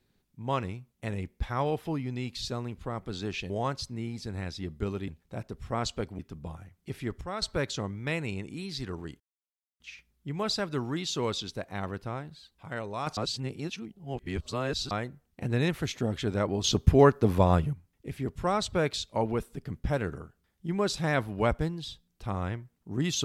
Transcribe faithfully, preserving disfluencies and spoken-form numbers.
money, and a powerful, unique selling proposition, wants, needs, and has the ability that the prospect will to buy. If your prospects are many and easy to reach, you must have the resources to advertise, hire lots of and an infrastructure that will support the volume. If your prospects are with the competitor, you must have weapons, time, resources,